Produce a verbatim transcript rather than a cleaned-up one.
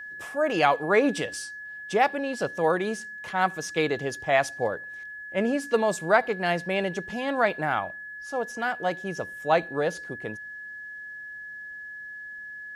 Pretty outrageous. Japanese authorities confiscated his passport, and he's the most recognized man in Japan right now. So it's not like he's a flight risk who can